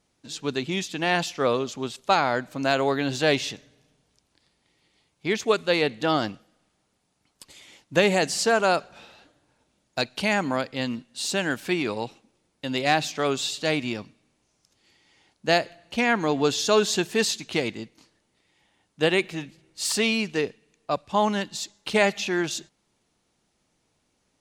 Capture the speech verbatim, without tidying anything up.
with the Houston Astros was fired from that organization. Here's what they had done. They had set up a camera in center field in the Astros stadium. That camera was so sophisticated that it could see the opponent's catcher's